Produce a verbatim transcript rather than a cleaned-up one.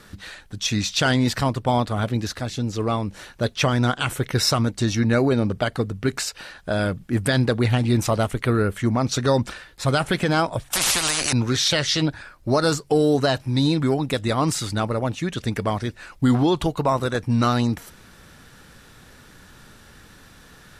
the Chinese counterpart are having discussions around that China-Africa summit, as you know, and on the back of the BRICS uh, event that we had here in South Africa a few months ago. South Africa now officially in recession. What does all that mean? We won't get the answers now, but I want you to think about it. We will talk about it at nine